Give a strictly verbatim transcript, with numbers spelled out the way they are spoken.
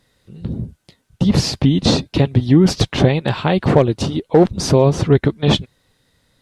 Deep speech can be used to train a high-quality, open-source recognition.